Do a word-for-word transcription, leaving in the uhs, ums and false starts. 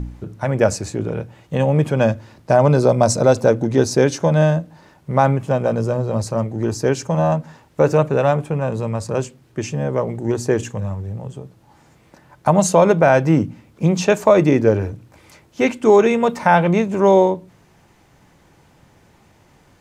همین دسترسی رو داره. یعنی اون میتونه در مورد نظام مسئلهش در گوگل سرچ کنه، من میتونم در نظام مثلا گوگل سرچ کنم و احتمالاً پدرم میتونه در نظام مسئلهش بشینه و اون گوگل سرچ کنه در این موضوع. اما سوال بعدی، این چه فایده‌ای داره؟ یک دوره ما تقلید رو